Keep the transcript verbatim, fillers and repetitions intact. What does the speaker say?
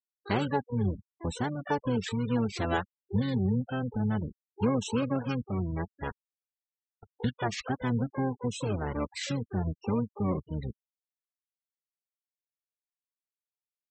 大学院、補佐務課程修了者は、にい任官となり、要制度変更になった。以下し方無候補生はろくしゅうかん教育を受ける。